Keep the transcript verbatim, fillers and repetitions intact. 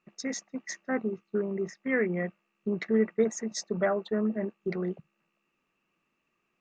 Artistic studies during this period included visits to Belgium and Italy.